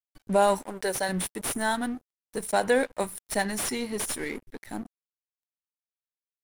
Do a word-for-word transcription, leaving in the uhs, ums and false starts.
war auch unter seinem Spitznamen "The Father of Tennessee History" bekannt.